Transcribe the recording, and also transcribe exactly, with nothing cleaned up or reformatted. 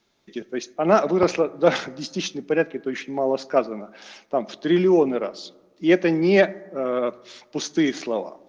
То есть она выросла до десятичной порядка, это очень мало сказано, там в триллионы раз. И это не э, пустые слова.